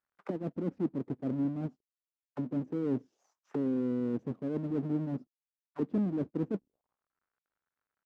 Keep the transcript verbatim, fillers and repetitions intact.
cada proxy porque farmé más. Entonces se, se joden ellos mismos. De hecho, ni les presto